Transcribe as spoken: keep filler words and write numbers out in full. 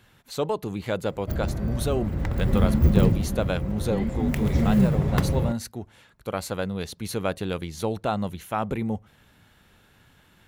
V sobotu vychádza podcast Múzeum. Tentoraz bude o výstave v Múzeu kultúry Maďarov na Slovensku, ktorá sa venuje spisovateľovi Zoltánovi Fábrimu.